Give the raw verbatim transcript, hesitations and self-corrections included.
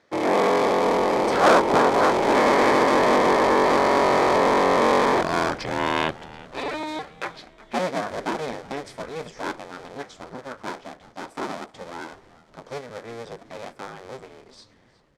Completed reviews of A F I movies.